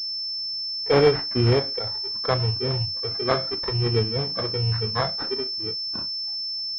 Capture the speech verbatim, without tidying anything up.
Тӗлӗш диета, утканусем, профилактика меллӗсем организма ҫирӗплет.